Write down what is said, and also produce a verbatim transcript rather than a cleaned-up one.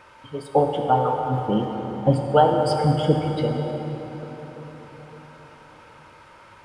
his autobiography as well as contributing.